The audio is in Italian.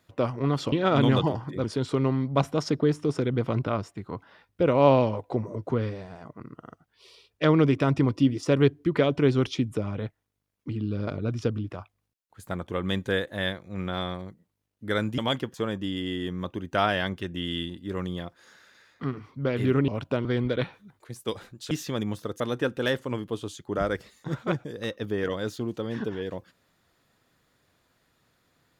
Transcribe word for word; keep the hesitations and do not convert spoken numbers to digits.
Ta una sola Non da no, tutti. nel senso non bastasse questo sarebbe fantastico, però comunque è un è uno dei tanti motivi, serve più che altro a esorcizzare il la disabilità. Questa naturalmente è una grandi ma anche opzione di maturità e anche di ironia. Mh, beh, E l'ironia porta a vendere. questo dimostraz parlati al telefono vi posso assicurare che è è vero, è assolutamente vero.